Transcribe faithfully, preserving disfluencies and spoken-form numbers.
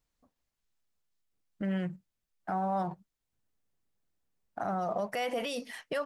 Ừ. Ồ. Ờ, ok thế thì ví dụ